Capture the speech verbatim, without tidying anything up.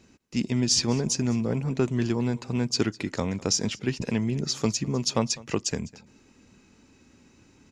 Die Emissionen sind um neunhundert Millionen Tonnen zurückgegangen, das entspricht einem Minus von siebenundzwanzig Prozent.